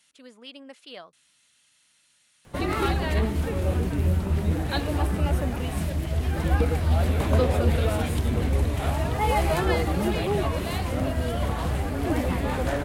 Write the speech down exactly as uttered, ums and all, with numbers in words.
She was leading the field. Algo más que una sonrisa.